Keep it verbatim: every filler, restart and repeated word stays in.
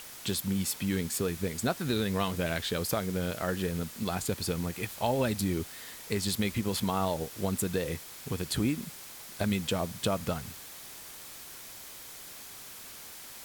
just me spewing silly things. Not that there's anything wrong with that, actually. I was talking to R J in the last episode. I'm like, if all I do is just make people smile once a day with a tweet, I mean, job job done.